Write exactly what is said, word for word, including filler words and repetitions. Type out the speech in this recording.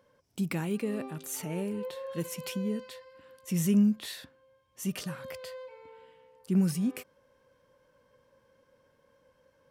Die Geige erzählt, rezitiert, sie singt, sie klagt. Die Musik